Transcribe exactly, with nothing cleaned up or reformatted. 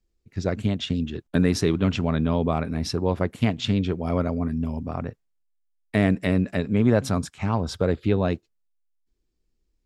because I can't change it. And they say, well, don't you want to know about it? And I said, well, if I can't change it, why would I want to know about it? And, and, and maybe that sounds callous, but I feel like